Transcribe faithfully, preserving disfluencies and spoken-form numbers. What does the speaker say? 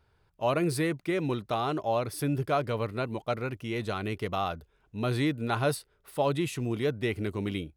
اورنگ زیب کے ملتان اور سندھ کا گورنر مقرر کیے جانے کے بعد مزید نحس فوجی شمولیت دیکھنے کو ملیں۔